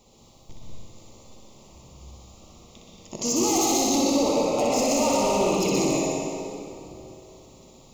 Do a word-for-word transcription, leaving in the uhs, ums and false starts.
А ты знаешь,